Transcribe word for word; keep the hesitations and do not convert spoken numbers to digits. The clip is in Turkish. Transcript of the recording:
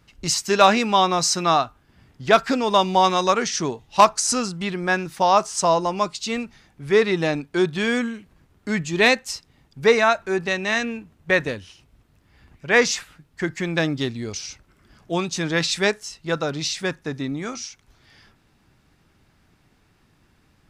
İstilahi manasına yakın olan manaları şu: haksız bir menfaat sağlamak için verilen ödül, ücret veya ödenen bedel. Reşv kökünden geliyor. Onun için reşvet ya da rişvet de deniyor.